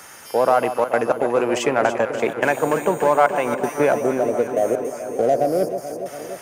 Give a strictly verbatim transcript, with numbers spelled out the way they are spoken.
போராடி போராடி தான் ஒவ்வொரு விஷயம் நடக்க இருக்கு. எனக்கு மட்டும் போராட்டம் இருக்கு அப்படின்னு நினைக்கக்கூடாது. உலகமே